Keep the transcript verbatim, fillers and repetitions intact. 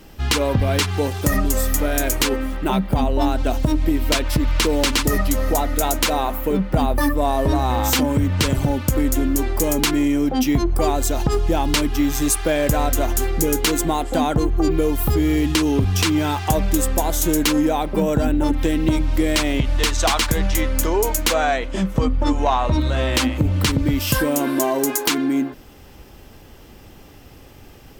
Joga e botando os ferros na calada, pivete tomou de quadrada, foi pra vala. Som interrompido no caminho de casa e a mãe desesperada: meu Deus, mataram o meu filho. Tinha altos parceiros e agora não tem ninguém. Desacreditou, véi, foi pro além. O que me chama, o que me